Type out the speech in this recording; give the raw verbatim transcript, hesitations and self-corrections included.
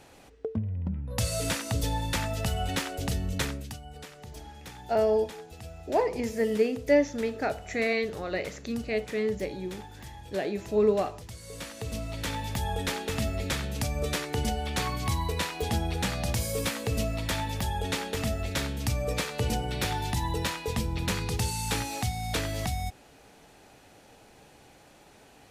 Uh, what is the latest makeup trend or like skincare trends that you like you follow up?